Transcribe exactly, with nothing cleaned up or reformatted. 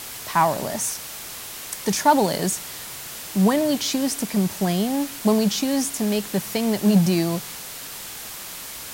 powerless. The trouble is, when we choose to complain, when we choose to make the thing that we do